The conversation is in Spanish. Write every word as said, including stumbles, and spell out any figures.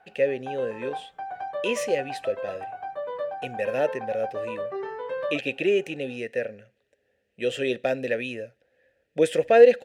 y que ha venido de Dios, ese ha visto al Padre. En verdad, en verdad os digo, el que cree tiene vida eterna. Yo soy el pan de la vida. Vuestros padres